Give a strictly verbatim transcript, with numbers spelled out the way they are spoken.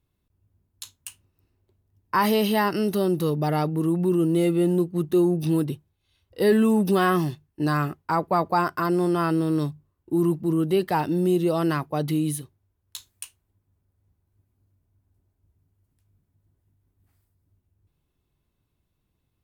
Ahịhịa ndụ ndụ gbara gburugburu n'ebe nnukwute ugwu dị. Elu ugwu ahụ na-akwakwa anụnụ anụnụ urukpuru dịka mmiri ọ na-akwado izo.